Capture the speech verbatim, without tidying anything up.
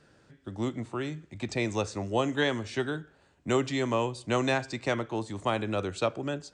They're gluten-free. It contains less than one gram of sugar, no G M Os, no nasty chemicals you'll find in other supplements.